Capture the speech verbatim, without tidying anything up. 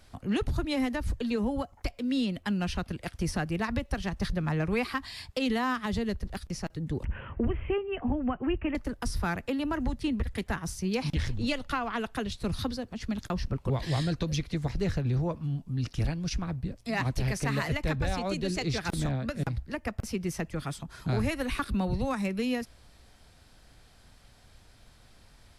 لو بروميير هدف اللي هو تأمين النشاط الاقتصادي، العباد ترجع تخدم على رواحها إلى عجلة الاقتصاد تدور. والثاني هو وكالة الأسفار اللي مربوطين بالقطاع السياحي يلقاو على الأقل يشتروا الخبزة مش ما يلقاوش بالكل. وعملت اوبجيكتيف واحد آخر اللي هو الكيران مش معبية. يعطيك الصحة، لا كاباسيتي دو ساتوراسيون، بالضبط لا كاباسيتي دو ساتوراسيون. وهذا الحق موضوع هذايا